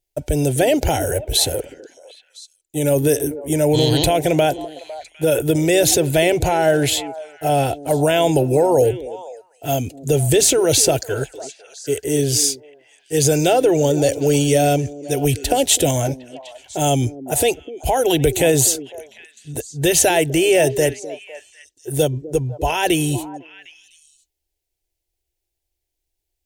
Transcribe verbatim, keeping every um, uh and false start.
up in the vampire episode. You know, the, you know, when mm-hmm. we were talking about the, the myths of vampires uh, around the world, um, the viscera sucker is is another one that we um, that we touched on. Um, I think partly because th- this idea that the the body